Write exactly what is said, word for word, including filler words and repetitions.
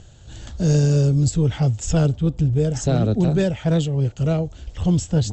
من سوء الحظ صارت وقت البارح، والبارح رجعوا يقراوا ال خمسطاش